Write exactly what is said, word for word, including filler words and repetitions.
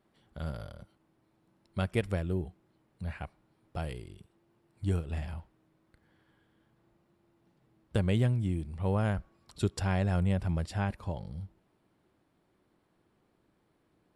เอ่อ market value นะครับไปเยอะแล้วแต่ไม่ยั่งยืนเพราะว่าสุดท้ายแล้วเนี่ยธรรมชาติของ